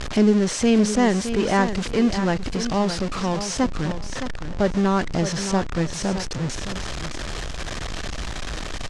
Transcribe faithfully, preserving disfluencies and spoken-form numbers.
And in the same sense, the act of intellect is also called separate, but not as a separate substance.